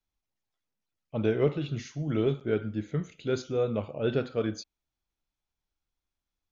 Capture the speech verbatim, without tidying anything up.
An der örtlichen Schule werden die Fünftklässler nach alter Tradition